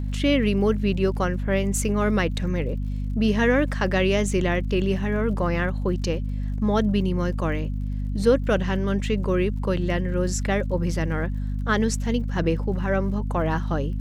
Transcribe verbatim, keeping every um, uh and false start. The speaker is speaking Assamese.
প্ৰধানমন্ত্ৰীয়ে ৰিম'ট ভিডিঅ' কনফাৰেন্সিঙৰ মাধ্যমেৰে বিহাৰৰ খাগাৰিয়া জিলাৰ তেলিহাৰৰ গঁঞাৰ সৈতে মত বিনিময় কৰে, য'ত প্ৰধানমন্ত্ৰী গৰীব কল্যাণ ৰোজগাৰ অভিযানৰ আনুষ্ঠানিকভাৱে শুভাৰম্ভ কৰা হয়।